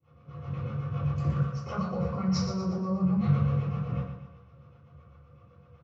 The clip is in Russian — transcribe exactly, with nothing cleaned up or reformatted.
Страховка на свою голову.